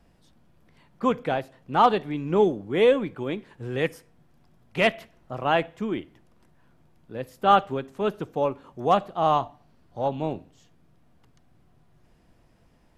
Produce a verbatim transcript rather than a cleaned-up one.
Good, guys. Now that we know where we're going, let's get right to it. Let's start with, first of all, what are hormones?